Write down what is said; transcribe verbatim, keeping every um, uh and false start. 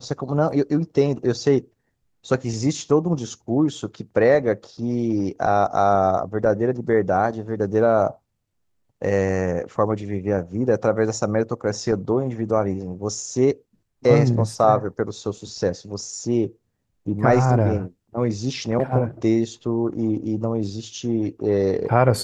é como, não, eu, eu entendo, eu sei. Só que existe todo um discurso que prega que a, a verdadeira liberdade, a verdadeira é, forma de viver a vida é através dessa meritocracia do individualismo. Você é Mano, isso é. responsável pelo seu sucesso, você e mais Cara, ninguém. Não existe nenhum cara, contexto e, e não existe é, cara,